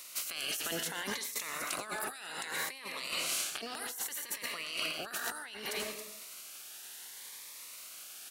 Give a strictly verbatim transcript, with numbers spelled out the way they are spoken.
face when trying to start or grow their family, and more specifically, referring to